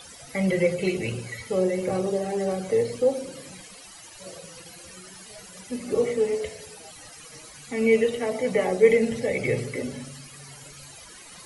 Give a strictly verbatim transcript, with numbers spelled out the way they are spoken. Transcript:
and directly weak. So like आपको जहाँ लगाते हो इसको go for it and you just have to dab it inside your skin.